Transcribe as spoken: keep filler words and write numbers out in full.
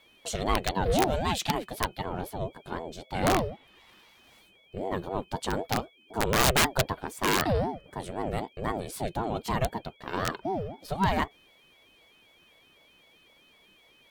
不思議ないけど、自分の意識の低さっていうのを俺すごく感じて、なんかもっとちゃんと、こうマイバッグとかさ、自分で何水筒持ち歩くとか、そこはやっ